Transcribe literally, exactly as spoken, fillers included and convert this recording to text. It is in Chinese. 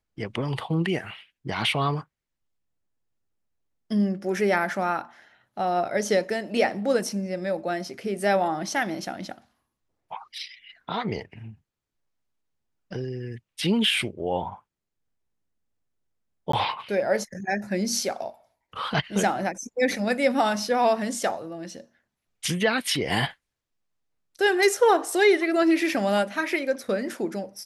也不用通电，牙刷吗？嗯，不是牙刷，呃，而且跟脸部的清洁没有关系，可以再往下面想一想。下面，呃，金属哦，哦，对，而且还很小。还有你想一下，清洁什么地方需要很小的东西？指甲剪，对，没错。所以这个东西是什么呢？它是一个存储重